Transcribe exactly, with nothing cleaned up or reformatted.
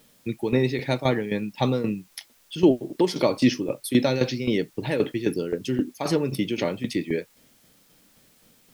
国内的一些开发人员，他们就是我都是搞技术的，所以大家之间也不太有推卸责任，就是发现问题就找人去解决。